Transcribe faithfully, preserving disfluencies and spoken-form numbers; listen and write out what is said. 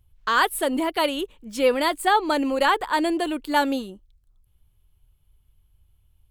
आज संध्याकाळी जेवणाचा मनमुराद आनंद लुटला मी.